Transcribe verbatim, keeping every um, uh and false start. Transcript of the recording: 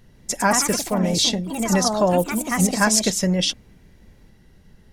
It's ASCUS formation and is called an ASCUS initial.